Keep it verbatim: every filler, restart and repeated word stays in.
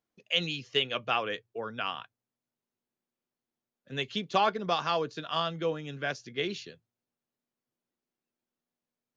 anything about it or not. And they keep talking about how it's an ongoing investigation.